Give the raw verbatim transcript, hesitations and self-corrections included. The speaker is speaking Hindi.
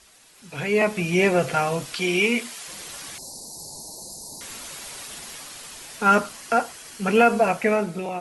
भाई आप ये बताओ कि आप अ, मतलब आपके पास दो